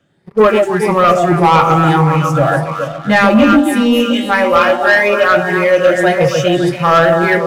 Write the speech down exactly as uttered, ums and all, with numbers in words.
recorded from somewhere else we bought on the online store. Now you can see in my library down here, there's like a shaped card here.